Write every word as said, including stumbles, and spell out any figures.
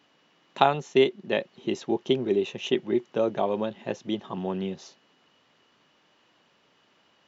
Tan said that his working relationship with the government has been harmonious